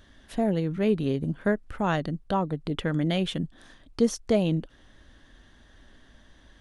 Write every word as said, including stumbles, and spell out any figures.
fairly radiating hurt pride and dogged determination, disdained